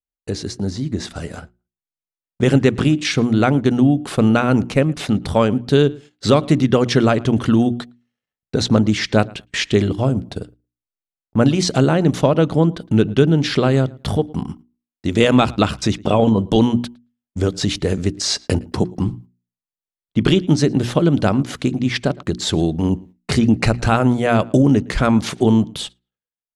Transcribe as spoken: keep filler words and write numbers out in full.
Es ist eine Siegesfeier. Während der Brit schon lang genug von nahen Kämpfen träumte, sorgte die deutsche Leitung klug, dass man die Stadt still räumte. Man ließ allein im Vordergrund ne dünnen Schleier Truppen. Die Wehrmacht lacht sich braun und bunt, wird sich der Witz entpuppen? Die Briten sind mit vollem Dampf gegen die Stadt gezogen, kriegen Catania ohne Kampf und